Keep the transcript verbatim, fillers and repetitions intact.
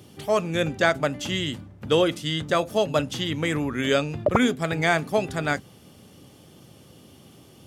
ถอนเงินจากบัญชีโดยที่เจ้าของบัญชีไม่รู้เรื่องหรือพนักงานของธนาคาร